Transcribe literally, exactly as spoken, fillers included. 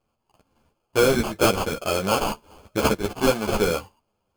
Debe visitarse, además, la sacristía en Merceda.